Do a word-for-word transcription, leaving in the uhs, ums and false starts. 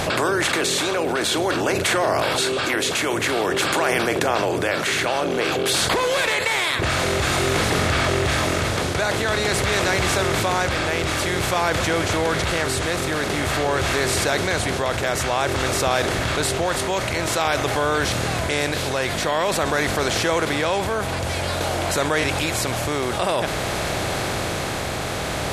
Burge Casino Resort, Lake Charles. Here's Joe George, Brian McDonald, and Sean Mapes. Who with it now? Back here on E S P N ninety-seven point five and ninety-two point five, Joe George, Cam Smith here with you for this segment as we broadcast live from inside the Sportsbook, inside Le Burge in Lake Charles. I'm ready for the show to be over because I'm ready to eat some food. Oh.